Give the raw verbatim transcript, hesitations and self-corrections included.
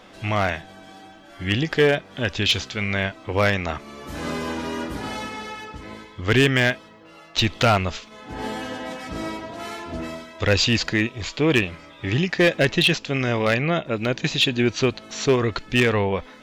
Май. Великая Отечественная война. Время титанов. В российской истории Великая Отечественная война тысяча девятьсот сорок первого